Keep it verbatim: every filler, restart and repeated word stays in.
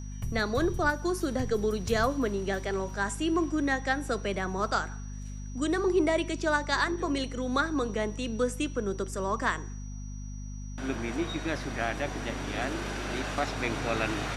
Namun pelaku sudah keburu jauh meninggalkan lokasi menggunakan sepeda motor. Guna menghindari kecelakaan, pemilik rumah mengganti besi penutup selokan. Sebelum ini juga sudah ada kejadian di pas bengkolan